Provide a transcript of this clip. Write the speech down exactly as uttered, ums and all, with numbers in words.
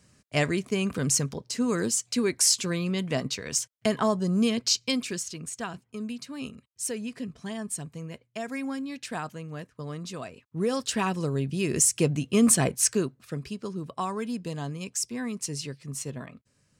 Everything from simple tours to extreme adventures and all the niche, interesting stuff in between. So you can plan something that everyone you're traveling with will enjoy. Real traveler reviews give the inside scoop from people who've already been on the experiences you're considering.